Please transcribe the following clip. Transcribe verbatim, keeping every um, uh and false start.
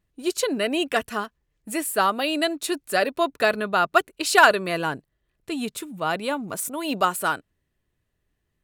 یہ چھ نٔنۍ کتھاہ ز سامعینن چھ ژرِ پوٚپ کرنہٕ باپتھ اشارٕ میلان تہٕ یہ چھ واریاہ مصنوعی باسان۔